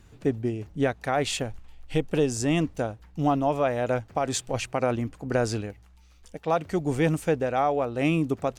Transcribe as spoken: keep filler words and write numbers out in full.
P B e a Caixa representa uma nova era para o esporte paralímpico brasileiro. É claro que o governo federal, além do patrocínio